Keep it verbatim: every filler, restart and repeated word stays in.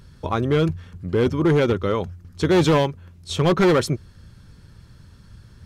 아니면 매도를 해야 될까요? 제가 이 점 정확하게 말씀